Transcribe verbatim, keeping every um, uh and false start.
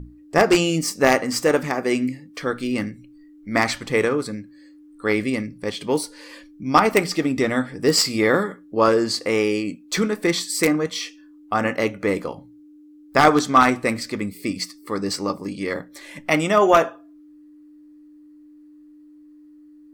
That means that instead of having turkey and mashed potatoes and gravy and vegetables, my Thanksgiving dinner this year was a tuna fish sandwich on an egg bagel. That was my Thanksgiving feast for this lovely year. And you know what?